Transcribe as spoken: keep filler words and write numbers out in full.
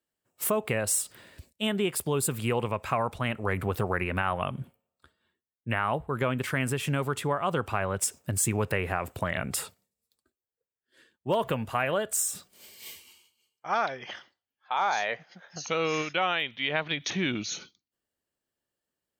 focus, and the explosive yield of a power plant rigged with iridium alum. Now, we're going to transition over to our other pilots and see what they have planned. Welcome, pilots! Hi. Hi. So, Nine, do you have any twos?